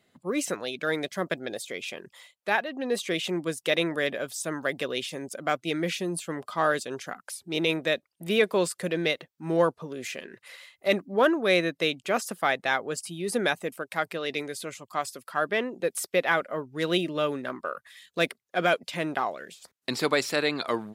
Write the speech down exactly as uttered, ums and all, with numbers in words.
recently during the Trump administration. That administration was getting rid of some regulations about the emissions from cars and trucks, meaning that vehicles could emit more pollution. And one way that they justified that was to use a method for calculating the social cost of carbon that spit out a really low number, like about ten dollars. And so by setting a